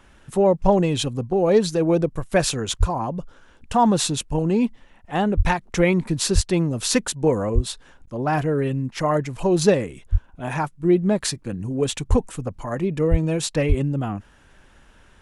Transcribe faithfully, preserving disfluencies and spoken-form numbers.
Four ponies of the boys, they were the professor's cob, Thomas's pony, and a pack train consisting of six burros, the latter in charge of Jose, a half-breed Mexican who was to cook for the party during their stay in the mountains.